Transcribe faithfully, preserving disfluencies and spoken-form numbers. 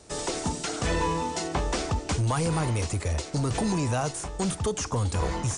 Maia Magnética, uma comunidade onde todos contam.